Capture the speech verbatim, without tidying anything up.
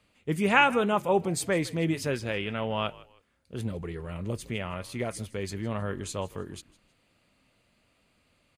If you have enough open space, maybe it says, hey, you know what? There's nobody around. Let's be honest. You got some space. If you want to hurt yourself, hurt yourself.